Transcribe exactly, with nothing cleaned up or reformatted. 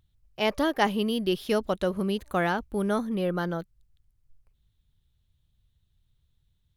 এটা কাহিনী দেশীয় পটভূমিত কৰা পুনঃনিৰ্মাণত